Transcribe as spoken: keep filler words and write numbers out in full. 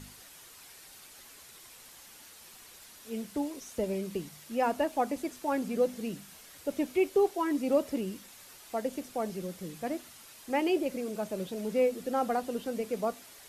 Into seventy, ये आता है forty six point zero three, तो fifty two point zero three, forty six point zero three correct. मैं नहीं देख रही उनका सोल्यूशन, मुझे इतना बड़ा सोल्यूशन देके बहुत